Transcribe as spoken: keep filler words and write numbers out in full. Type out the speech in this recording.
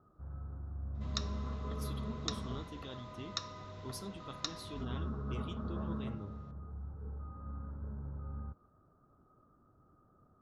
Elle se trouve dans son intégralité au sein du parc national Perito Moreno.